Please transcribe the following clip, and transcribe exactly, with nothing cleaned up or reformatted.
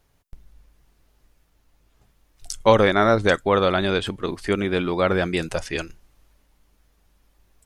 Ordenadas de acuerdo al año de su producción y del lugar de ambientación.